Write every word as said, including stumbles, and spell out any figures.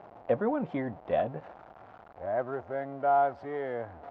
everyone here dead? Everything dies here.